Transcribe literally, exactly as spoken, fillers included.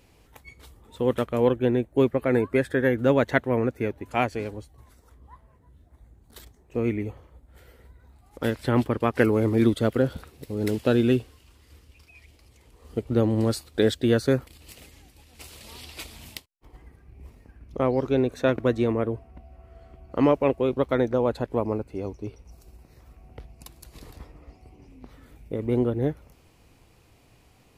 સો ટકા ઓર્ગેનિક, કોઈ પ્રકારની પેસ્ટિસાઇડ દવા છાંટવામાં નથી આવતી, ખાસ એ વસ્તુ જોઈ લ્યો. એક જામફળ પાકેલું એમ મળ્યું છે આપણે, તો એને ઉતારી લઈ. એકદમ મસ્ત ટેસ્ટી હશે. આ ઓર્ગેનિક શાકભાજી અમારું, આમાં પણ કોઈ પ્રકારની દવા છાંટવામાં નથી આવતી. એ બેંગન હે,